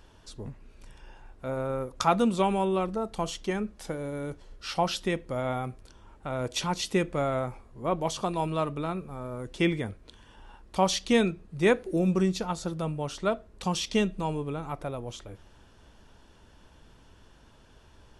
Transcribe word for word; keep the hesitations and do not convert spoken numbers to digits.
Qadim zamonlarda Toshkent Shoshtepa, Chachtepa va boshqa nomlar bilan kelgan. Toshkent deb o'n birinchi asrdan boshlab Toshkent nomi bilan atala boshlaydi.